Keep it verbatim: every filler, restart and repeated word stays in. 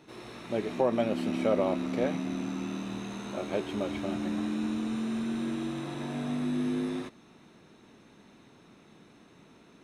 Make it four minutes and shut off, okay? I've had too much fun here.